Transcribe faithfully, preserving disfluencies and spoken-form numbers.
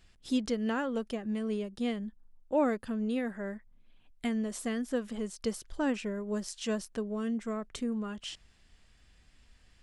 He did not look at Milly again, or come near her, and the sense of his displeasure was just the one drop too much.